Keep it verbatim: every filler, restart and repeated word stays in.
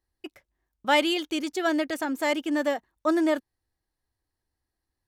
നിക്ക്, വരിയിൽ തിരിച്ചുവന്നിട്ട് സംസാരിക്കുന്നത് ഒന്ന് നിർ